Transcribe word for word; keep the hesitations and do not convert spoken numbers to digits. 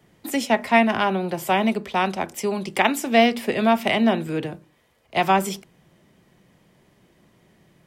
Sicher keine Ahnung, dass seine geplante Aktion die ganze Welt für immer verändern würde. Er war sich